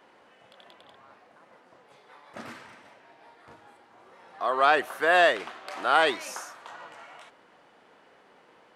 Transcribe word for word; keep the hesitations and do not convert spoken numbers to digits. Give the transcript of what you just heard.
All right, Faye. Nice.